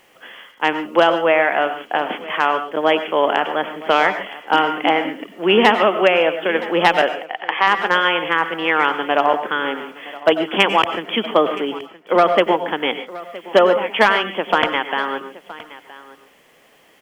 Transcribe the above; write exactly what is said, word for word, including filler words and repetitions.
I'm well aware of, of how delightful adolescents are, um, and we have a way of sort of, we have a, a half an eye and half an ear on them at all times, but you can't watch them too closely or else they won't come in. So it's trying to find that balance.